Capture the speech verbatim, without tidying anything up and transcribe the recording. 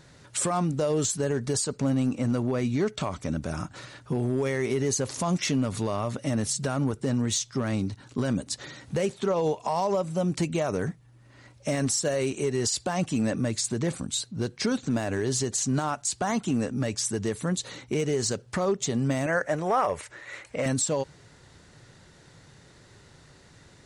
from those that are disciplining in the way you're talking about, where it is a function of love and it's done within restrained limits. They throw all of them together and say it is spanking that makes the difference. The truth of the matter is it's not spanking that makes the difference. It is approach and manner and love. And so